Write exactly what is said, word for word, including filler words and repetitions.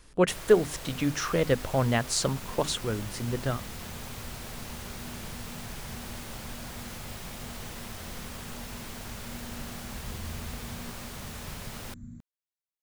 What filth did you tread upon at some crossroads in the dark?